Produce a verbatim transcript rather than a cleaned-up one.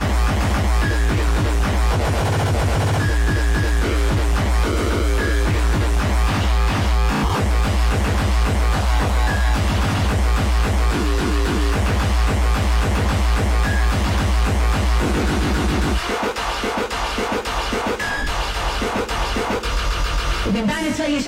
We've been trying to tell you